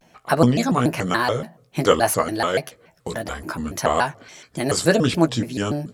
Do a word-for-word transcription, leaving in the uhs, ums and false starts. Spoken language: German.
Abonniere meinen Kanal, hinterlasse ein Like oder deinen Kommentar, denn es würde mich motivieren,